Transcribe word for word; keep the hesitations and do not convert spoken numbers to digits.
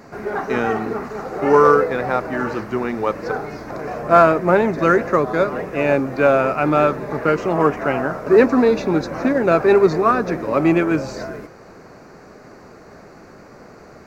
in four and a half years of doing websites? Uh, my name is Larry Troca, and uh, I'm a professional horse trainer. The information was clear enough, and it was logical. I mean, it was